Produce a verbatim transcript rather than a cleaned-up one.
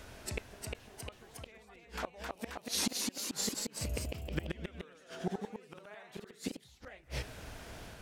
the universe, who is the man to receive strength